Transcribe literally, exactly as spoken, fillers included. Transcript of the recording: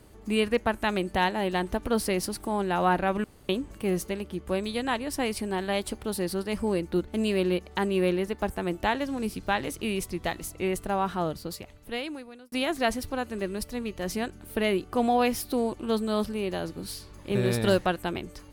Líder departamental, adelanta procesos con la barra Blue, que es del equipo de Millonarios. Adicional ha hecho procesos de juventud en niveles, a niveles departamentales, municipales y distritales. Es trabajador social. Freddy, muy buenos días, gracias por atender nuestra invitación. Freddy, ¿cómo ves tú los nuevos liderazgos en eh, nuestro departamento?